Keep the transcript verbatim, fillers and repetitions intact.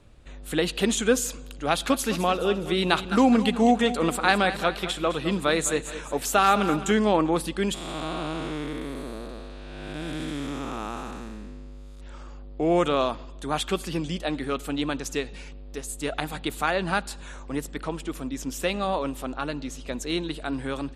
Vielleicht kennst du das. Du hast kürzlich mal irgendwie nach Blumen gegoogelt und auf einmal kriegst du lauter Hinweise auf Samen und Dünger und wo ist die günstige. Oder du hast kürzlich ein Lied angehört von jemandem, das dir, das dir einfach gefallen hat und jetzt bekommst du von diesem Sänger und von allen, die sich ganz ähnlich anhören,